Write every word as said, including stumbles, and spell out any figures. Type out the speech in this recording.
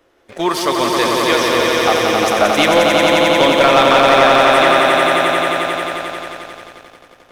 Curso contencioso administrativo contra la materialización.